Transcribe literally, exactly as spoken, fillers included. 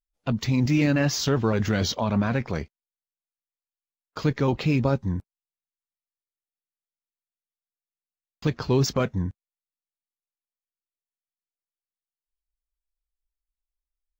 Obtain D N S server address automatically. Click OK button. Click Close button.